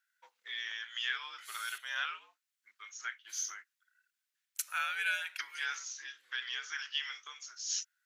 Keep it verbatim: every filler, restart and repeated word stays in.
eh, miedo de perderme algo, entonces aquí estoy. Ah, mira, qué bueno. Venías del gym entonces.